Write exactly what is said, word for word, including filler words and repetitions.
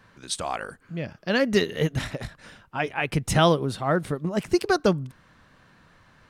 his daughter. Yeah, and I did. It, I I could tell it was hard for him. Like, think about the